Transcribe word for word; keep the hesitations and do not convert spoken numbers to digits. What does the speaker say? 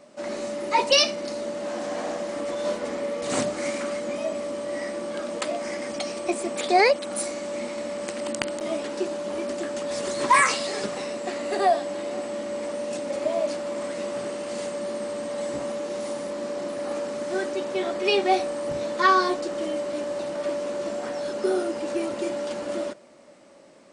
Is het gelukt? Doe het een keer opnieuw, hè? Ah,